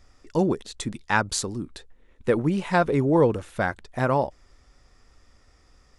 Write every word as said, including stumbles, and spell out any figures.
owe it to the Absolute that we have a world of fact at all.